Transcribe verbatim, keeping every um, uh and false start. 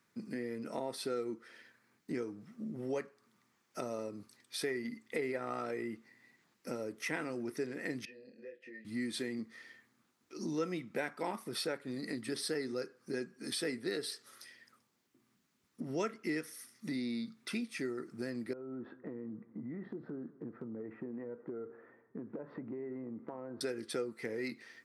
and also, you know, what, um, say, A I uh, channel within an engine that you're using. Let me back off a second and just say let that say this. What if the teacher then goes and uses the information after investigating and finds that it's okay,